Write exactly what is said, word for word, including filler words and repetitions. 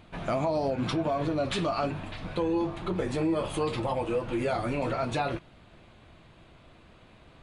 然后我们厨房现在基本按都跟北京的所有厨房我觉得不一样，因为我是按家里。